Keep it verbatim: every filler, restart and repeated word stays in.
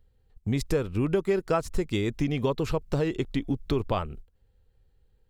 Mister রুডকের কাছ থেকে তিনি গত সপ্তাহে একটি উত্তর পান।